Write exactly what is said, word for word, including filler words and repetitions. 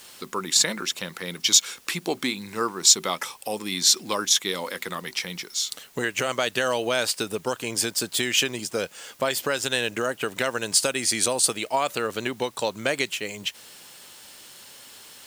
the Bernie Sanders campaign of just people being nervous about all these large-scale economic changes. We're joined by Darrell West of the Brookings Institution. He's the Vice President and Director of Governance Studies. He's also the author of a new book called Mega Change.